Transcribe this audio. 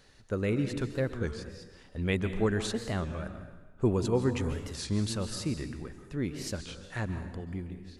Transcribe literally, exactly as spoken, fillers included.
The ladies took their places and made the porter sit down by them, who was overjoyed to see himself seated with three such admirable beauties.